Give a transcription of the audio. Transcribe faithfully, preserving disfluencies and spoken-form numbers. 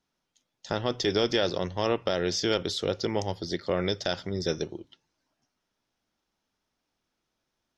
تنها تعدادی از آنها را بررسی و به صورت محافظه‌کارانه تخمین زده بود.